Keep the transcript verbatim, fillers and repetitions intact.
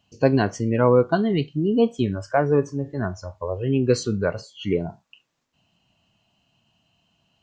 Стагнация мировой экономики негативно сказывается на финансовом положении государств-членов.